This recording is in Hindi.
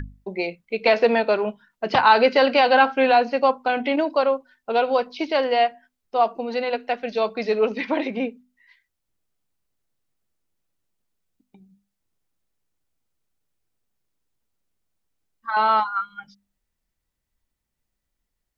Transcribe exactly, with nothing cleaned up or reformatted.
करोगे कि कैसे मैं करूं। अच्छा, आगे चल के अगर आप फ्रीलांसिंग को आप कंटिन्यू करो, अगर वो अच्छी चल जाए, तो आपको मुझे नहीं लगता फिर जॉब की जरूरत भी पड़ेगी। हाँ हाँ।